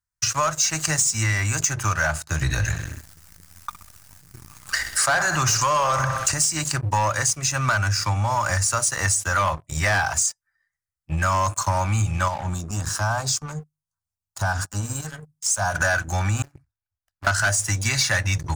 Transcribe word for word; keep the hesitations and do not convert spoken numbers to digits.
دشوار چه کسیه یا چطور رفتاری داره؟ فرد دشوار کسیه که باعث میشه من و شما احساس اضطراب، یأس، ناکامی، ناامیدی، خشم، تحقیر، سردرگمی و خستگی شدید